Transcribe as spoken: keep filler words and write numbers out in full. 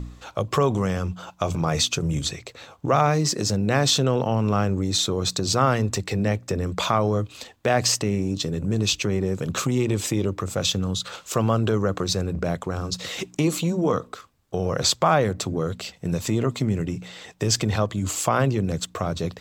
a program of Maestro Music. Rise is a national online resource designed to connect and empower backstage and administrative and creative theater professionals from underrepresented backgrounds. If you work or aspire to work in the theater community, this can help you find your next project